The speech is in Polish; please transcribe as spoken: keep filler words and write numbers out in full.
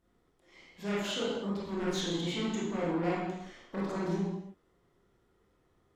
Zawsze od ponad sześćdziesięciu paru lat, odkąd